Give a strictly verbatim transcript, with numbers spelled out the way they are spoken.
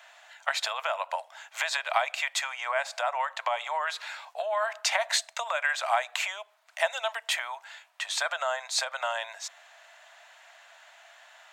are still available. Visit I Q two U S dot org to buy yours, or text the letters I Q and the number two to seven nine seven nine.